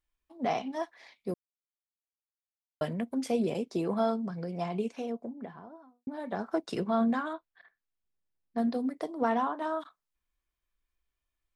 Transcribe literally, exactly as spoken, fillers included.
Đãng á, dù bệnh nó cũng sẽ dễ chịu hơn, mà người nhà đi theo cũng đỡ nó đỡ khó chịu hơn đó. Nên tôi mới tính qua đó đó.